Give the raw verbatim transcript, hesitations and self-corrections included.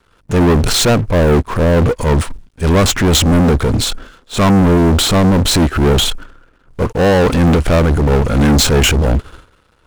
They were beset by a crowd of illustrious mendicants, some rude, some obsequious, but all indefatigable and insatiable.